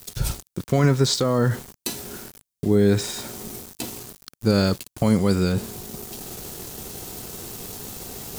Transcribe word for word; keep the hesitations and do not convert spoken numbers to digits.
the point of the star with the point where the